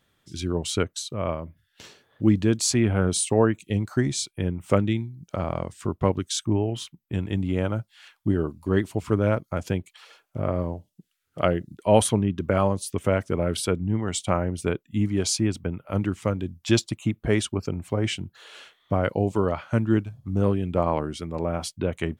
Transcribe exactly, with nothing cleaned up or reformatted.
zero six. Uh, we did see a historic increase in funding uh, for public schools in Indiana. We are grateful for that. I think uh, I also need to balance the fact that I've said numerous times that E V S C has been underfunded just to keep pace with inflation by over one hundred million dollars in the last decade.